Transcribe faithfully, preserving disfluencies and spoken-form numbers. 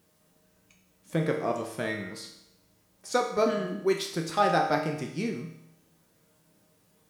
think of other things. So, but hmm. which to tie that back into you,